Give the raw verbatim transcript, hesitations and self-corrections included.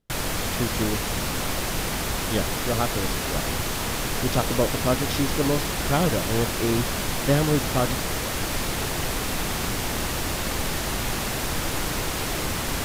two two. Yeah, you'll have to listen to that one. We talk about the project she's the most proud of, and it's a family project